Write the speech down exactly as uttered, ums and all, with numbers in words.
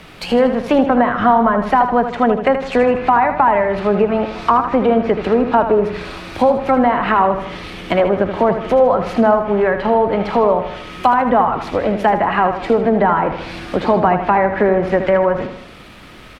Here's the scene from at home on Southwest twenty-fifth Street. Firefighters were giving oxygen to three puppies pulled from that house, and it was, of course, full of smoke. We are told in total five dogs were inside that house. Two of them died. We're told by fire crews that there was